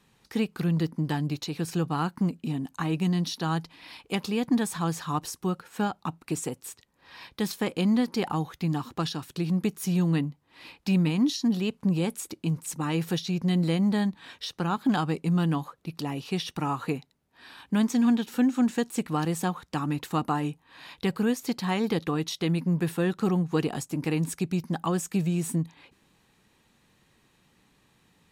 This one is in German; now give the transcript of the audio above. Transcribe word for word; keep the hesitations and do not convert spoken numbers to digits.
Krieg gründeten dann die Tschechoslowaken ihren eigenen Staat, erklärten das Haus Habsburg für abgesetzt. Das veränderte auch die nachbarschaftlichen Beziehungen. Die Menschen lebten jetzt in zwei verschiedenen Ländern, sprachen aber immer noch die gleiche Sprache. neunzehnhundertfünfundvierzig war es auch damit vorbei. Der größte Teil der deutschstämmigen Bevölkerung wurde aus den Grenzgebieten ausgewiesen.